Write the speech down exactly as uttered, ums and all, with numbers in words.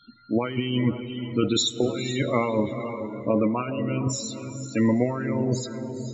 lighting, the display of uh, the monuments and memorials,